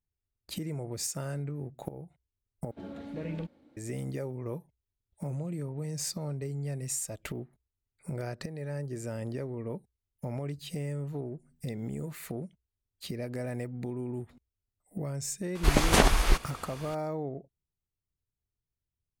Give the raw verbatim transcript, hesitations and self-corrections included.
kiri mu busanduuko ez'enjawulo omuli obw'ensonda ennya n'essatu ng'ate ne langi za njawulo omuli kyenvu, emmyufu, kiragala ne bbululu. Wansi eriyo akabaawo